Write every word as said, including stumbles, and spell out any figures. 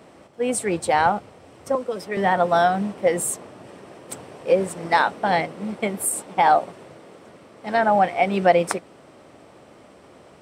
please reach out. Don't go through that alone, because it is not fun. It's hell. And I don't want anybody to